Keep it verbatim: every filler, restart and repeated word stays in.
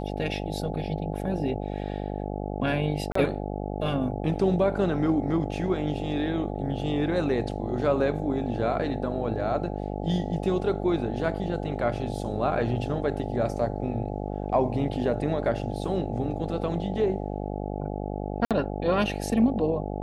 de teste de som que a gente tem que fazer. Mas... Cara, eu... ah. Então, bacana. Meu, meu tio é engenheiro, engenheiro elétrico. Eu já levo ele já, ele dá uma olhada. E, e tem outra coisa. Já que já tem caixa de som lá, a gente não vai ter que gastar com alguém que já tem uma caixa de som. Vamos contratar um D J. Cara, eu acho que seria uma boa.